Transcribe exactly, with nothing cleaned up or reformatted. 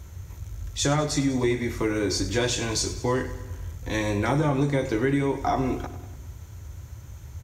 Shout out to you, Wavy, for the suggestion and support. And now that I'm looking at the video, I'm